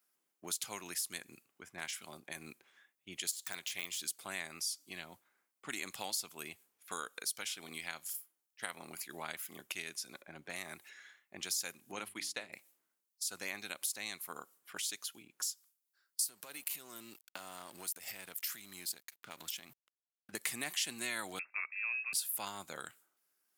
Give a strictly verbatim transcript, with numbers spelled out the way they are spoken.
was totally smitten with Nashville, and, and he just kind of changed his plans, you know, pretty impulsively, for especially when you have traveling with your wife and your kids and, and a band, and just said, what if we stay? So they ended up staying for, for six weeks. So Buddy Killen uh, was the head of Tree Music Publishing. The connection there was his father